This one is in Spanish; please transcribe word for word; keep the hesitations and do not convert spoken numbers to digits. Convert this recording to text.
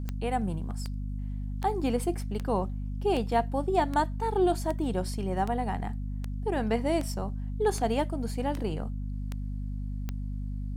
eran mínimos. Angie les explicó que ella podía matarlos a tiros si le daba la gana, pero en vez de eso, los haría conducir al río.